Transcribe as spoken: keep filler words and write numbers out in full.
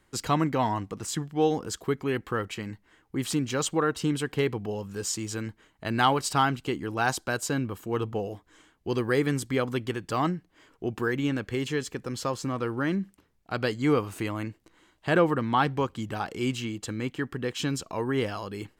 has come and gone, but the Super Bowl is quickly approaching. We've seen just what our teams are capable of this season, and now it's time to get your last bets in before the bowl. Will the Ravens be able to get it done? Will Brady and the Patriots get themselves another ring? I bet you have a feeling. Head over to my bookie dot a g to make your predictions a reality.